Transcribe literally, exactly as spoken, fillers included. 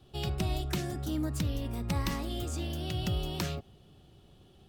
気持ちが大事